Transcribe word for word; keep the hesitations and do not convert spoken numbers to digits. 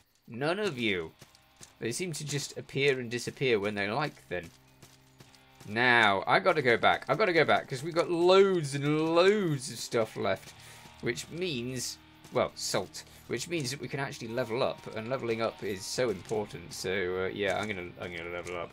None of you. They seem to just appear and disappear when they like then. Now, I got to go back. I've got to go back because we've got loads and loads of stuff left. Which means, well, salt. Which means that we can actually level up. And leveling up is so important. So, uh, yeah, I'm going to I'm gonna level up.